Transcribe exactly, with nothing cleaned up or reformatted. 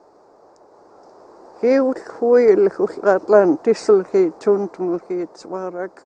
Hiwll hwyl hwll Atlantis ylchi tŵnt mwlchi tswarak.